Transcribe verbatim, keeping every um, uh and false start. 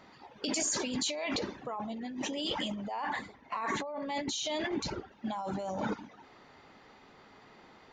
It is featured prominently in the aforementioned novel.